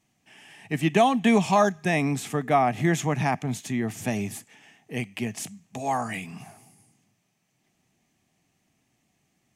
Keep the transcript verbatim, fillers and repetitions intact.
If you don't do hard things for God, here's what happens to your faith. It gets boring.